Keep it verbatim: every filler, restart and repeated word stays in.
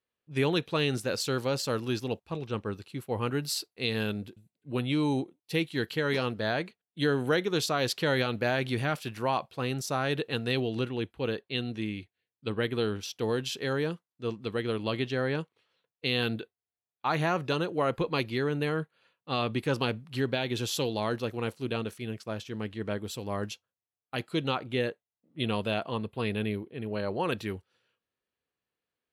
the only planes that serve us are these little puddle jumper, the Q four hundreds. And when you take your carry-on bag, your regular size carry-on bag, you have to drop plane side, and they will literally put it in the the regular storage area, the the regular luggage area. And I have done it where I put my gear in there uh, because my gear bag is just so large. Like when I flew down to Phoenix last year, my gear bag was so large, I could not get, you know, that on the plane any any way I wanted to.